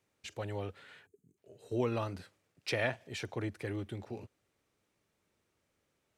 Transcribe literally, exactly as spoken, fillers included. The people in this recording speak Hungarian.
spanyol, holland, cseh, és akkor itt kerültünk hol.